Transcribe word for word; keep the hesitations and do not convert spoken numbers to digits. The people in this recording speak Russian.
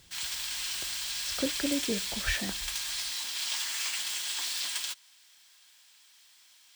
Сколько людей в ковше?